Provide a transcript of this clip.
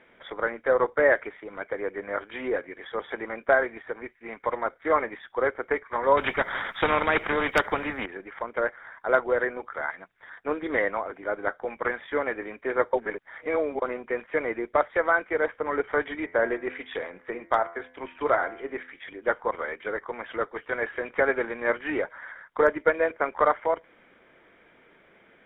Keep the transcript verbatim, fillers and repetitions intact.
sovranità europea, che sia in materia di energia, di risorse alimentari, di servizi di informazione, di sicurezza tecnologica, sono ormai priorità condivise di fronte alla guerra in Ucraina. Non di meno, al di là della comprensione dell'intesa comune e un buone intenzioni e dei passi avanti, restano le fragilità e le deficienze, in parte strutturali e difficili da correggere, come sulla questione essenziale dell'energia, con la dipendenza ancora forte